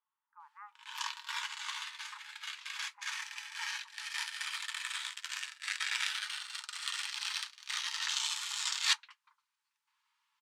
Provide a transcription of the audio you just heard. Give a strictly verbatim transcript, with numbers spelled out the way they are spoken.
ก่อนหน้านี้